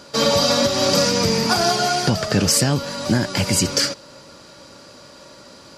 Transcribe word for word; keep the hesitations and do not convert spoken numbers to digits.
Pop Carousel na Exit.